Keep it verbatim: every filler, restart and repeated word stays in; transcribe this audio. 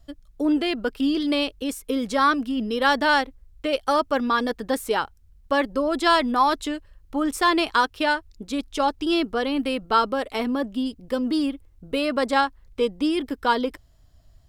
उं'दे वकील ने इस इल्जाम गी निराधार ते अप्रमाणत दस्सेआ, पर दो ज्हार नौ च पुलसा ने आखेआ जे चौत्तियें ब'रें दे बाबर अहमद गी गंभीर, बेवजह ते दीर्घकालिक